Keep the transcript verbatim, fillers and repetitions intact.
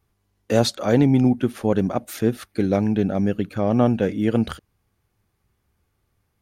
Erst eine Minute vor dem Abpfiff gelang den Amerikanern der Ehrenträger